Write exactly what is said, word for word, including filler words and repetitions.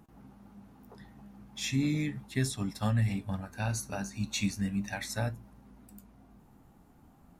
شیر که سلطان حیوانات است و از هیچ چیز نمیترسد